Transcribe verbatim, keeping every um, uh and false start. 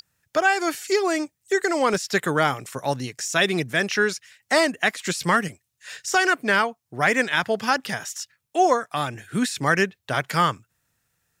But I have a feeling you're going to want to stick around for all the exciting adventures and extra smarting. Sign up now right in Apple Podcasts or on who smarted dot com.